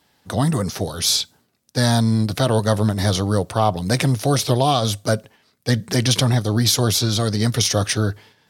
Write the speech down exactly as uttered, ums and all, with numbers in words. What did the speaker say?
going to enforce, then the federal government has a real problem. They can enforce their laws, but they they just don't have the resources or the infrastructure